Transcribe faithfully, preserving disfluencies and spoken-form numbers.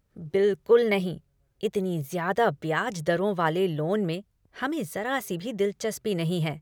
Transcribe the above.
बिल्कुल नहीं! इतनी ज़्यादा ब्याज दरों वाले लोन में हमें ज़रा सी भी दिलचस्पी नहीं है।